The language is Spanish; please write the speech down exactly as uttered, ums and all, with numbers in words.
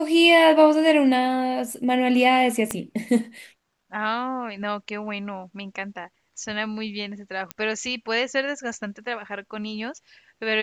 tecnologías, vamos a hacer unas manualidades y así. Ay, no, qué bueno, me encanta. Suena muy bien ese trabajo. Pero sí, puede ser desgastante trabajar con niños, pero